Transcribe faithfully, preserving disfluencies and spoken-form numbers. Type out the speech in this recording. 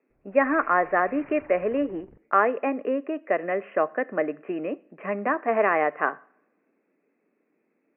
यहाँ आज़ादी के पहले ही आई एन ए के कर्नल शौकत मलिक जी ने झंडा फहराया था।